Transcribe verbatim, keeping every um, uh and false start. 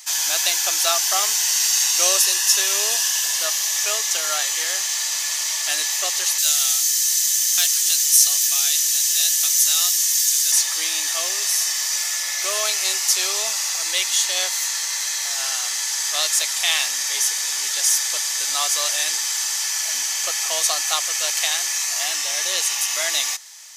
methane comes out from, goes into the filter right here, and it filters the hydrogen sulfide and then comes out to this green hose going into a makeshift, um, well, it's a can basically. We just put the nozzle in and put hose on top of the can, and there it is, it's burning.